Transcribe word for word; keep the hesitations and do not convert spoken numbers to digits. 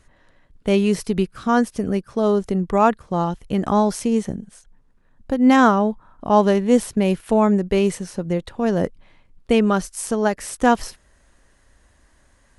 They used to be constantly clothed in broadcloth in all seasons. But now, although this may form the basis of their toilet, they must select stuffs